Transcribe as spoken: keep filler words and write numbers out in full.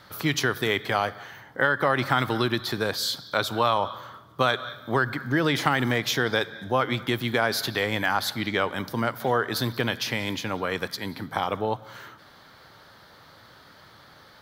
future of the A P I. Eric already kind of alluded to this as well, but we're really trying to make sure that what we give you guys today and ask you to go implement for isn't going to change in a way that's incompatible